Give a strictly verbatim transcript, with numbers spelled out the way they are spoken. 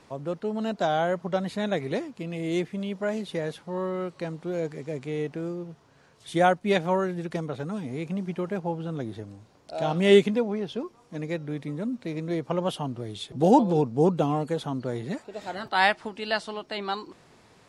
শব্দটো মানে তাৰ ফুটা নিচিনাই লাগিলে, কিন্তু এইখিনিৰ পৰা সেই চি আই এছ এফৰ কেম্পটো এইটো চি আৰ পি এফৰ যিটো কেম্প আছে ন, সেইখিনি ভিতৰতে হ'ব যেন লাগিছে মোৰ। আমি এইখিনিতে বহি আছো এনেকে দুই তিনিজন, কিন্তু এইফালৰ পৰা চাউণ্ডটো আহিছে বহুত বহুত বহুত ডাঙৰকে চাউণ্ডটো আহিছে। সাধাৰণ টায়াৰ ফুটিলে আচলতে ইমান